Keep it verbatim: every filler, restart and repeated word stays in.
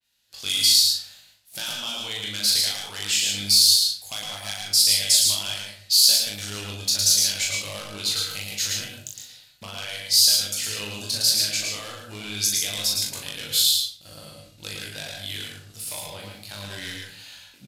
Police found my way to domestic operations quite by happenstance. My second drill with the Tennessee National Guard was Hurricane Katrina. My seventh drill with the Tennessee National Guard was the Gallatin tornadoes uh, later that year, the following calendar year.